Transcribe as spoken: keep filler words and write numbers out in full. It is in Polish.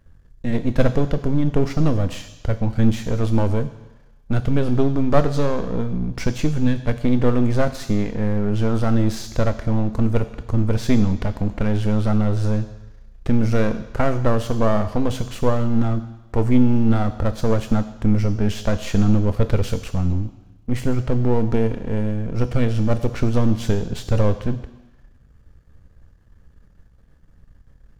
I terapeuta powinien to uszanować, taką chęć rozmowy. Natomiast byłbym bardzo przeciwny takiej ideologizacji związanej z terapią konwer- konwersyjną, taką, która jest związana z tym, że każda osoba homoseksualna powinna pracować nad tym, żeby stać się na nowo heteroseksualną. Myślę, że to byłoby, że to jest bardzo krzywdzący stereotyp.